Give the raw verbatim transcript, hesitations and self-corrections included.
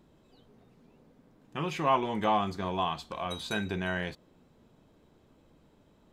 I'm not sure how long Garland's going to last, but I'll send Daenerys